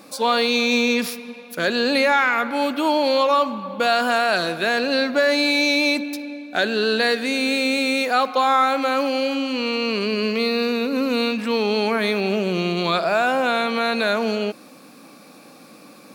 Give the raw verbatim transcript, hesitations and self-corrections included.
صيف فليعبدوا رب هذا البيت الذي أطعمهم من جوع وآمنهم